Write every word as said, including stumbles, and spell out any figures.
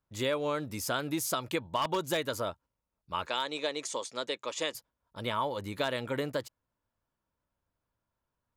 जेवण दिसान दीस सामकें बाबत जायत आसा. म्हाका आनीक आनीक सोंसना तें कशेंच आनी हांव अधिकाऱ्यांकडेन ताची